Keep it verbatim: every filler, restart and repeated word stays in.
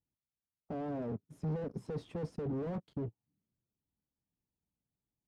Ah, você já- você assistiu a série Loki?